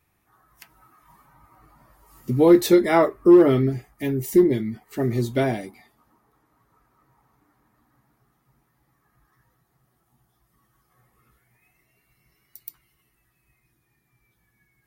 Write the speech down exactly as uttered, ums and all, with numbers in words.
The boy took out Urim and Thummim from his bag.